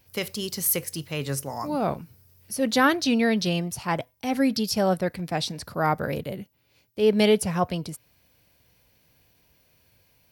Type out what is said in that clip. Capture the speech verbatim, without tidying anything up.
fifty to sixty pages long. Whoa. So John Junior and James had every detail of their confessions corroborated. They admitted to helping to